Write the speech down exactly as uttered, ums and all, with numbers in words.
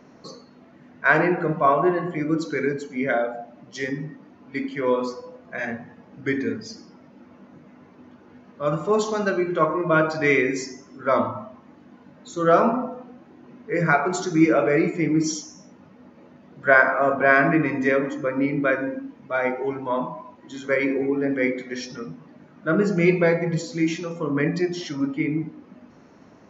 And in compounded and flavored spirits, we have gin, liqueurs, and bitters. Now, the first one that we'll be talking about today is rum. So, rum, it happens to be a very famous brand, uh, brand in India, which was named by by Old Monk, which is very old and very traditional. Rum is made by the distillation of fermented sugarcane